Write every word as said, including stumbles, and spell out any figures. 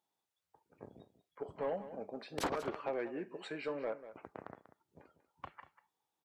Pourtant, on continuera de travailler pour ces gens-là.